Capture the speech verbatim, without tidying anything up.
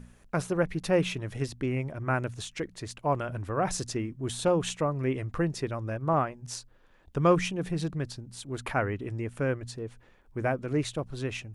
as the reputation of his being a man of the strictest honour and veracity was so strongly imprinted on their minds, the motion of his admittance was carried in the affirmative without the least opposition.